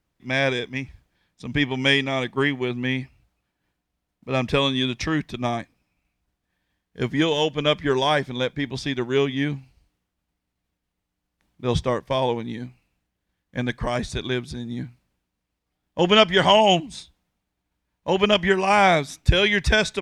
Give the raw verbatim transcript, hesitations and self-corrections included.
mad at me. Some people may not agree with me, but I'm telling you the truth tonight. If you'll open up your life and let people see the real you, they'll start following you and the Christ that lives in you. Open up your homes. Open up your lives. Tell your testimony.